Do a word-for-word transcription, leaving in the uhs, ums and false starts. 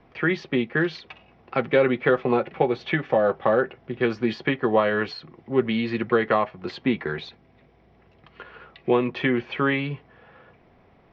three speakers. I've got to be careful not to pull this too far apart because these speaker wires would be easy to break off of the speakers. One, two, three,